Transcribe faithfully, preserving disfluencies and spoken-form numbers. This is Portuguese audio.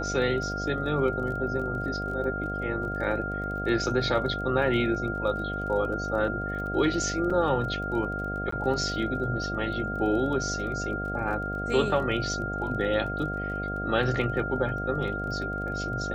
Isso é isso que você me lembrou, eu também fazia muito isso quando eu era pequeno, cara. Eu só deixava, tipo, o nariz, assim, pro lado de fora, sabe? Hoje, assim, não, tipo, eu consigo dormir assim, mais de boa, assim, sem estar totalmente, assim, coberto. Mas eu tenho que ter coberto também, não consigo ficar assim, sem.